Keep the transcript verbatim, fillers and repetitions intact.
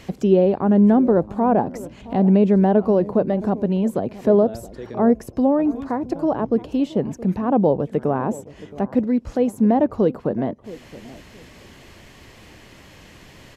F D A on a number of products, and major medical equipment companies like Philips are exploring practical applications compatible with the glass that could replace medical equipment.